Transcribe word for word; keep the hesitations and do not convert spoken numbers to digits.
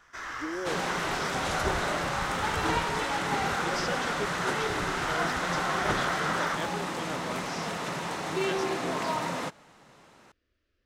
Good. It's such a good picture because it's a picture that every one of us has